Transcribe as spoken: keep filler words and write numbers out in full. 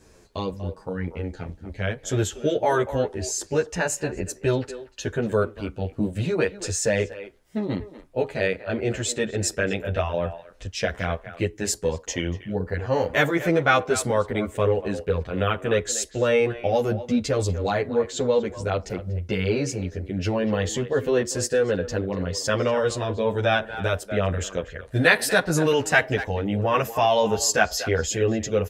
of recurring income, okay? So this whole article is split tested. It's built to convert people who view it to say, hmm, okay, I'm interested in spending a dollar to check out, get this book to work at home. Everything about this marketing funnel is built. I'm not going to explain all the details of why it works so well because that'll take days, and you can join my super affiliate system and attend one of my seminars and I'll go over that. That's beyond our scope here. The next step is a little technical and you want to follow the steps here. So you'll need to go to